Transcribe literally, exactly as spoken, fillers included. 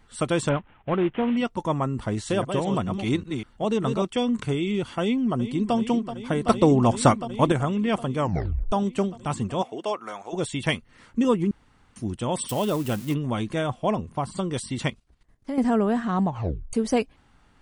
實際上，我哋將呢一個嘅問題寫入咗文件，我哋能夠將佢喺文件當中係得到落實。我哋喺呢一份嘅當中達成咗好多良好嘅事情。呢個遠乎咗所有人認為嘅可能發生嘅事情。請你透露一下幕後消息。